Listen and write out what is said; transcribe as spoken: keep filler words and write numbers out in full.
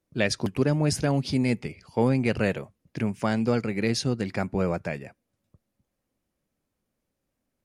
La escultura muestra a un jinete, joven guerrero, triunfando al regreso del campo de batalla.